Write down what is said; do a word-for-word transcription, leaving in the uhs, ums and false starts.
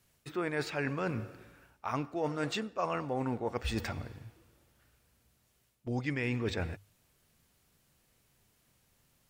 그리스도인의 삶은 안고 없는 찐빵을 먹는 것과 비슷한 거예요. 목이 메인 거잖아요.